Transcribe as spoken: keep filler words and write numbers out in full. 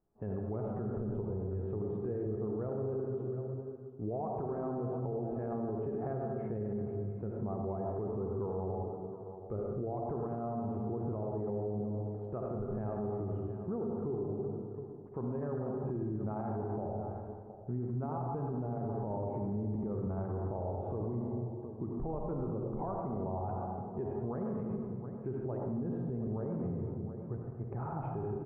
in western Pennsylvania. So we stayed with her relatives, walked around this old town, which it hasn't changed since my wife was a girl, but walked around and just looked at all the old stuff in the town, which was really cool. From there, went to Niagara Falls. If you've not been to Niagara Falls, you need to go to Niagara Falls. So we, we pull up into the parking lot. It's raining, just like misting raining. We're thinking, gosh,